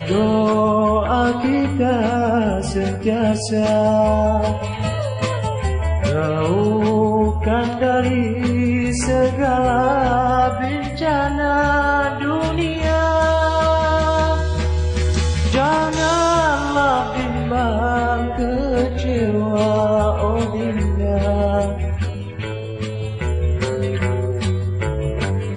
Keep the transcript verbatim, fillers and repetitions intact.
Doa kita sentiasa jauhkan dari segala bencana dunia. Janganlah bimbang kecewa, oh Dinda.